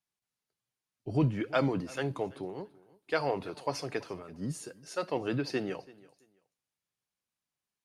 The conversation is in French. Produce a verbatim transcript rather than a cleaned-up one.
Route du Hameau des Cinq Cantons, quarante, trois cent quatre-vingt-dix Saint-André-de-Seignanx